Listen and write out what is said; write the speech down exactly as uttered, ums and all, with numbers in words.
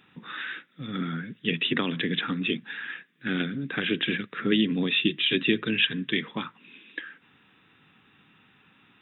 呃，也提到了这个场景，呃，它是指可以摩西直接跟神对话。